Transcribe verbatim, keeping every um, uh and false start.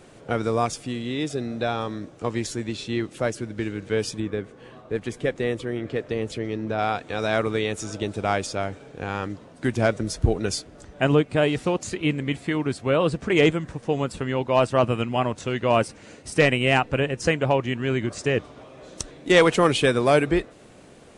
over the last few years, and um, obviously this year, faced with a bit of adversity, they've they've just kept answering and kept answering, and uh, you know, they had all the answers again today. So um, good to have them supporting us. And Luke, uh, your thoughts in the midfield as well? It was a pretty even performance from your guys rather than one or two guys standing out, but it, it seemed to hold you in really good stead. Yeah, we're trying to share the load a bit.